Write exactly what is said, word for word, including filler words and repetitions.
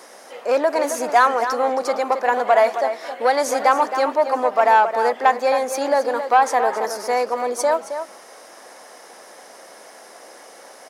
Es lo que necesitamos, estuvimos mucho tiempo esperando para esto. Igual necesitamos tiempo como para poder plantear en sí lo que nos pasa, lo que nos sucede como liceo.